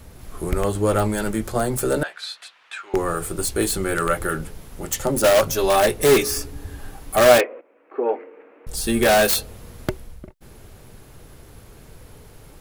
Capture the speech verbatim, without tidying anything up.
who knows what I'm going to be playing for the next tour for the Space Invader record, which comes out July eighth. Alright, cool. See you guys.